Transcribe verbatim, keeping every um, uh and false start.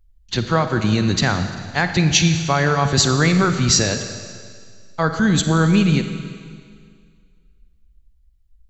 To property in the town, Acting Chief Fire Officer Ray Murphy said. Our crews were immediate.